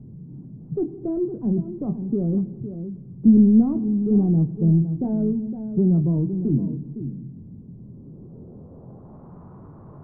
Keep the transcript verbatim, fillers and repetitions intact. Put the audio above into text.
Sit and structure do not in and of themselves bring about peace.